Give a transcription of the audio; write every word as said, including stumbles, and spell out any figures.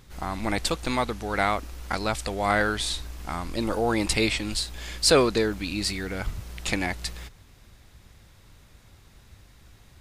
Um, when I took the motherboard out, I left the wires um, in their orientations so they would be easier to connect.